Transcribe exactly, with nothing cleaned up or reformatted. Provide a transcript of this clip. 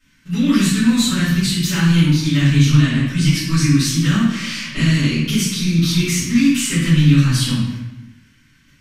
Bon, justement, sur l'Afrique subsaharienne, qui est la région la, la plus exposée au sida, euh, qu'est-ce qui, qui explique cette amélioration ?